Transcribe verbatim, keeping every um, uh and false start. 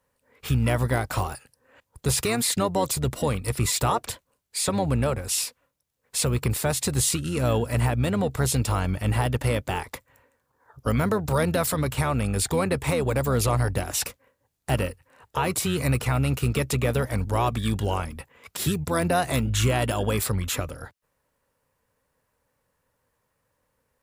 He never got caught. The scam snowballed to the point if he stopped, someone would notice. So he confessed to the C E O and had minimal prison time and had to pay it back. Remember, Brenda from accounting is going to pay whatever is on her desk. Edit. I T and accounting can get together and rob you blind. Keep Brenda and Jed away from each other.